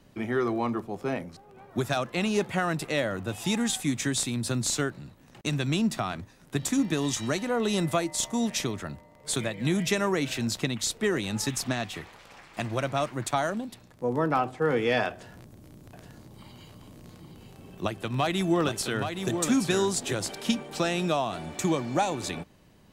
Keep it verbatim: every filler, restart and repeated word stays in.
and hear the wonderful things. Without any apparent heir, the theater's future seems uncertain. In the meantime, the two bills regularly invite school children so that new generations can experience its magic. And what about retirement? Well, we're not through yet. Like the mighty Wurlitzer, like the, mighty the Wurlitzer. two bills just keep playing on to a rousing